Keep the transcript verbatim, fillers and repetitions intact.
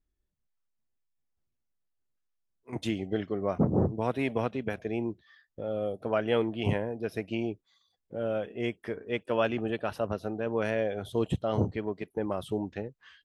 जी बिल्कुल, वाह, बहुत ही बहुत ही बेहतरीन अ, कवालियां उनकी हैं। जैसे कि अ, एक एक कवाली मुझे कासा पसंद है, वो है सोचता हूँ कि वो कितने मासूम थे।